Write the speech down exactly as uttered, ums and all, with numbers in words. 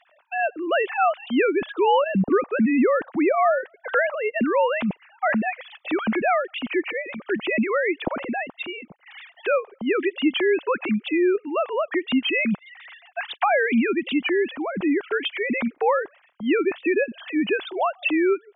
At the Lighthouse Yoga School in Brooklyn, New York, we are currently enrolling our next two hundred hour teacher training for January twenty nineteen. So, yoga teachers looking to level up your teaching, aspiring yoga teachers who want to do your first training, or yoga students who just want to